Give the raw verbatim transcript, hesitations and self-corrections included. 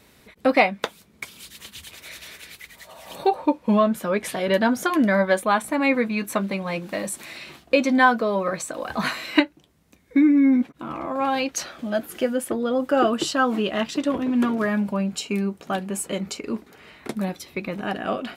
Okay. Oh, I'm so excited. I'm so nervous. Last time I reviewed something like this, it did not go over so well. mm. All right, let's give this a little go, shall we? I actually don't even know where I'm going to plug this into. I'm gonna have to figure that out.